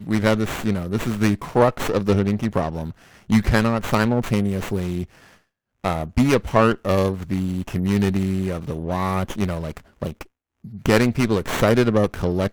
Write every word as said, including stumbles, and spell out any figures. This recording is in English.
we've had this, you know, this is the crux of the Hodinkee problem. You cannot simultaneously uh, be a part of the community, of the watch, you know, like like getting people excited about collect